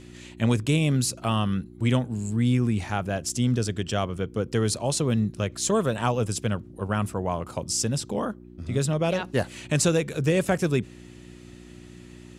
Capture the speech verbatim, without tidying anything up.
And with games, um, we don't really have that. Steam does a good job of it, but there was also an like sort of an outlet that's been a, around for a while called Cinescore. Mm-hmm. Do you guys know about yeah. it? Yeah. And so they they effectively